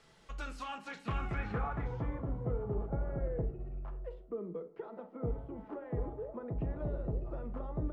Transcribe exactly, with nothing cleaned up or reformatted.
zwanzig zwanzig, ja, die schieben Filme, ey. Ich bin bekannt dafür zu flame. Meine Kehle ist ein Flammen.